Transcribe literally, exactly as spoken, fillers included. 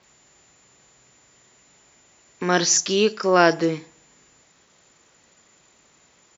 морские клады